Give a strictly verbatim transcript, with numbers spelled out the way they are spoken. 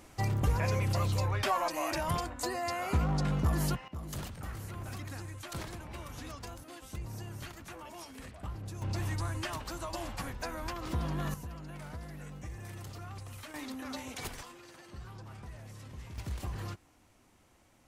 Enemy personal radar online.